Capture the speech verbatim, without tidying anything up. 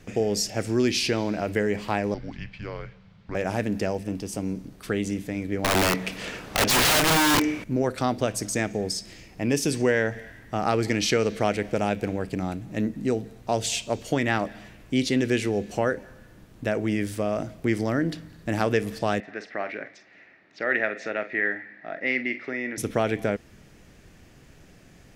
Examples have really shown a very high level A P I. Right? I haven't delved into some crazy things we want to make. I just have more complex examples, and this is where uh, I was going to show the project that I've been working on. And you'll, I'll, sh I'll point out each individual part that we've uh, we've learned and how they've applied to this project. So I already have it set up here. Uh, A M D Clean is the project that